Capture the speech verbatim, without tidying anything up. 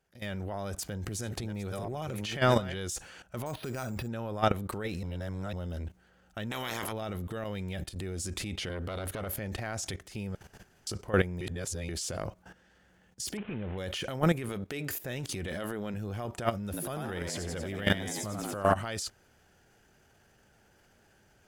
And while it's been presenting me with a lot of challenges, I've also gotten to know a lot of great and eminent women. I know I have a lot of growing yet to do as a teacher, but I've got a fantastic team supporting me as I do so. Speaking of which, I want to give a big thank you to everyone who helped out in the fundraisers that we ran this month for our high school.